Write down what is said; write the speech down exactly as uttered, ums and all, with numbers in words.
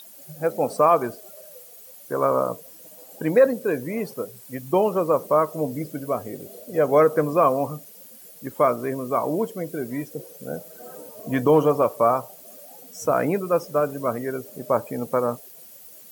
responsáveis pela primeira entrevista de Dom Josafá como bispo de Barreiras. E agora temos a honra de fazermos a última entrevista, né, de Dom Josafá, saindo da cidade de Barreiras e partindo para